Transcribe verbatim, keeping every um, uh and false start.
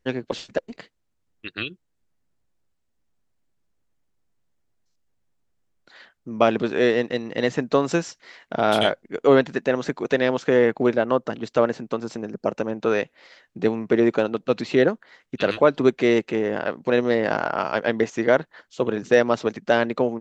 el que pasó Titanic. Ujú. Vale, pues eh, en, en- en ese entonces, Sí. ah, obviamente te- tenemos que, cu- teníamos que cubrir la nota. Yo estaba en ese entonces en el departamento de, de un periódico not- noticiero y tal Ujú. cual tuve que, que, ah, ponerme a, a- a investigar sobre el tema, sobre el Titanic, cómo